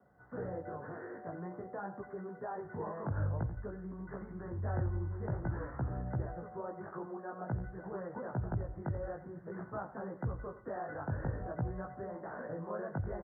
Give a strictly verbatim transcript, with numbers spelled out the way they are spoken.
Freddo, talmente tanto che mi dai fuoco. Ho visto il limite diventare un incendio. Dietro fogli come una matrice questa. Studiati le radici, ripassa le sottoterra. Dammi una benda e muore al